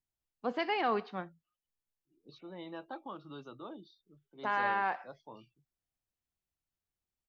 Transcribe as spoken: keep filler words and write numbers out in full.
Você ganhou a última. Acho que eu ganhei, né? Tá quanto? Dois a dois? Três a. Tá. É quanto?